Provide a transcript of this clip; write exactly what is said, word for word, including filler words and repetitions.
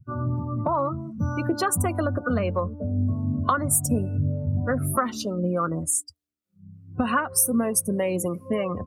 Or you could just take a look at the label. Honest tea. Refreshingly honest. Perhaps the most amazing thing